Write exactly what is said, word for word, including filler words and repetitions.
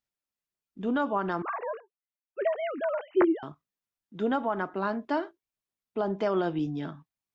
D'una bona mare, preneu-ne la filla; d'una bona planta, planteu la vinya.